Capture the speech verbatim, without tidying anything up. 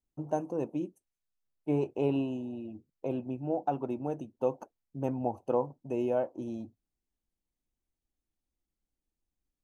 un tanto de Pete que el, el mismo algoritmo de TikTok me mostró de ella y